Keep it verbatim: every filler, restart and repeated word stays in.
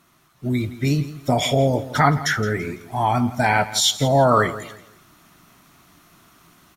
We beat the whole country on that story.